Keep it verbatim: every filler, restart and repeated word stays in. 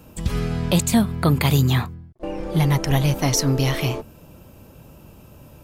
Hecho con cariño. La naturaleza es un viaje